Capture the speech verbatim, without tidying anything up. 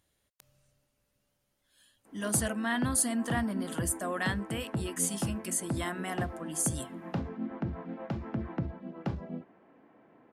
Los hermanos entran en el restaurante y exigen que se llame a la policía.